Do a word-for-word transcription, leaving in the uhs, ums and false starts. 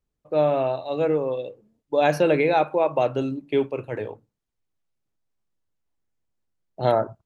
आपका अगर वो ऐसा लगेगा आपको आप बादल के ऊपर खड़े हो। हाँ